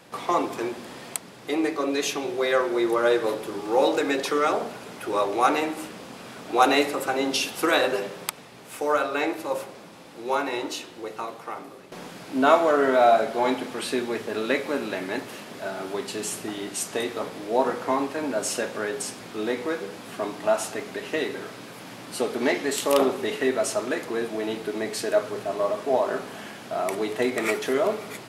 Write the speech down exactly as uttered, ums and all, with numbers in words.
content in the condition where we were able to roll the material to a one-eighth one eighth of an inch thread for a length of one inch without crumbling. Now we're uh, going to proceed with the liquid limit, uh, which is the state of water content that separates liquid from plastic behavior. So to make the soil behave as a liquid, we need to mix it up with a lot of water. Uh, we take the material,